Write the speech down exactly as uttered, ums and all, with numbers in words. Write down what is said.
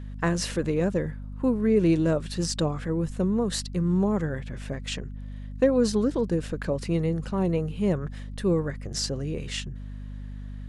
As for the other, who really loved his daughter with the most immoderate affection, there was little difficulty in inclining him to a reconciliation.